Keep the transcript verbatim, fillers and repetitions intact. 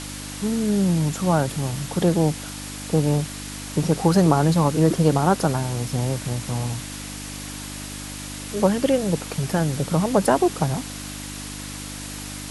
음, 좋아요, 좋아요. 그리고 되게 요새 고생 많으셔가지고 일 되게 많았잖아요, 요새. 그래서 한번 해드리는 것도 괜찮은데, 그럼 한번 짜볼까요?